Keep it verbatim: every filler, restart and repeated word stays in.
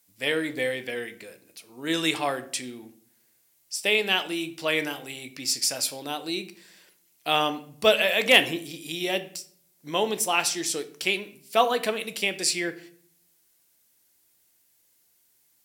Very, very, very good. It's really hard to stay in that league, play in that league, be successful in that league. Um, but again, he he had moments last year, so it came felt like coming into camp this year.